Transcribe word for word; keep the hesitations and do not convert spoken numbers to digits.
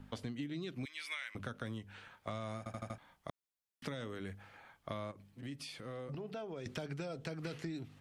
или нет, мы не знаем, как они устраивали. Ведь... Ну, давай, тогда, тогда ты